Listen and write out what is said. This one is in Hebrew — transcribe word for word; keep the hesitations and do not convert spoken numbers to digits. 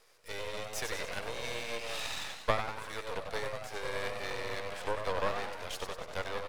תראי, אני בא מומחיות אירופאית בפלור דאורלית בהשתלות דנטליות